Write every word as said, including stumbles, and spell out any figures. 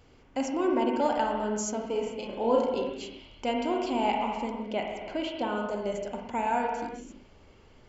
As more medical ailments surface in old age, dental care often gets pushed down the list of priorities.